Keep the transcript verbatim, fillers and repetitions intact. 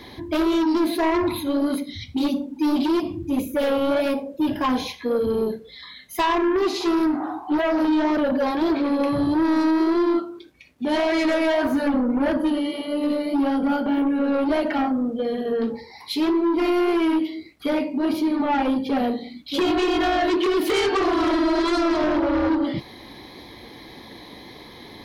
Değildi sonsuz, gitti gitti seyretti kaşkı. Sanmışım yolu yorganı bu, böyle yazılmadı ya da ben öyle kaldım. Şimdi tek başımayken kimin öyküsü bu?